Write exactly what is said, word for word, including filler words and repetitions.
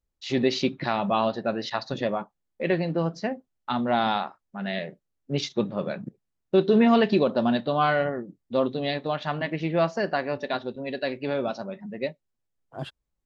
শিশুদের শিক্ষা বা হচ্ছে তাদের স্বাস্থ্যসেবা, এটা কিন্তু হচ্ছে আমরা মানে নিশ্চিত করতে হবে আর কি। তো তুমি হলে কি করতে, মানে তোমার, ধরো তুমি তোমার সামনে একটা শিশু আছে, তাকে হচ্ছে কাজ করতে, তুমি এটা তাকে কিভাবে বাঁচাবে এখান থেকে?